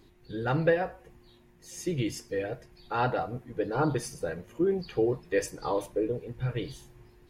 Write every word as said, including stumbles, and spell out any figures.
Lambert Sigisbert Adam übernahm bis zu seinem frühen Tod dessen Ausbildung in Paris.